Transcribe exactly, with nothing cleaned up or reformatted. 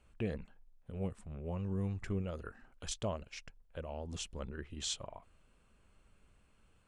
in and went from one room to another, astonished at all the splendor he saw.